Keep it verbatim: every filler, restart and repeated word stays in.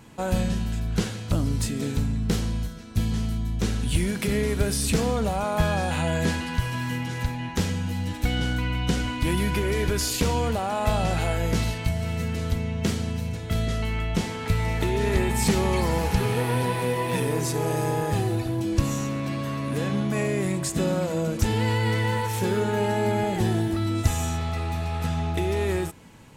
Until you gave us your light. Yeah, you gave us your light. It's your presence that makes the difference.